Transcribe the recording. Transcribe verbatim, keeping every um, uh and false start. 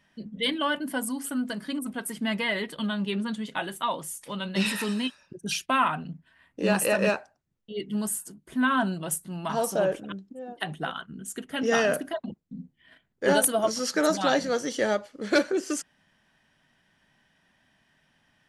den Leuten versuchst, dann, dann kriegen sie plötzlich mehr Geld und dann geben sie natürlich alles aus. Und dann denkst du so, nee, das ist sparen. Du Ja, musst ja, dann, ja. du musst planen, was du machst. Aber Plan, Haushalten. es gibt Ja. keinen Plan. Es gibt keinen Ja, Plan. Es gibt ja. keinen Plan. Und das Ja, das überhaupt ist genau das Gleiche, mal. was ich hier habe.